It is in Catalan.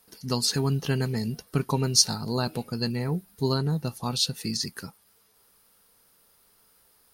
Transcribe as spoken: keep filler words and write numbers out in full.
del seu entrenament per començar l'època de neu plena de força física.